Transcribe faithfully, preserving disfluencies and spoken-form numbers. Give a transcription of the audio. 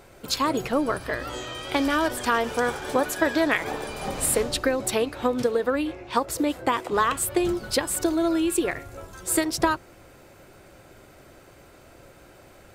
chatty coworker. And now it's time for what's for dinner. Cinch Grill Tank Home Delivery helps make that last thing just a little easier. Cinch dot